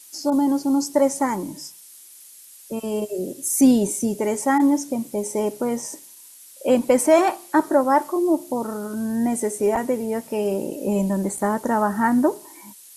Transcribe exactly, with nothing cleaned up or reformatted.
más o menos unos tres años. Eh, sí, sí, tres años que empecé, pues, empecé a probar como por necesidad debido a que en donde estaba trabajando